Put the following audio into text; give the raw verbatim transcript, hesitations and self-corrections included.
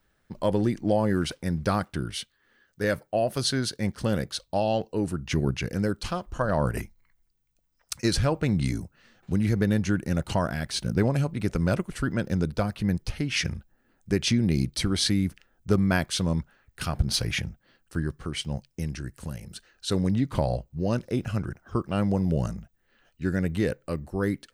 of elite lawyers and doctors. They have offices and clinics all over Georgia, and their top priority is helping you when you have been injured in a car accident. They want to help you get the medical treatment and the documentation that you need to receive the maximum compensation for your personal injury claims. So when you call one eight hundred hurt nine one one, you're going to get a great